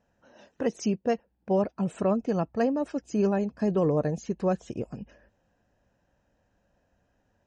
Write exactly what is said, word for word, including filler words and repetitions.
precipe por alfronti la plej malfacilajn kaj dolorajn situaciojn.